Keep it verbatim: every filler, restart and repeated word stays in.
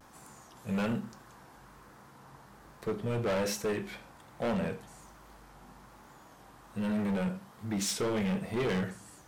and then put my bias tape on it, and then I'm going to be sewing it here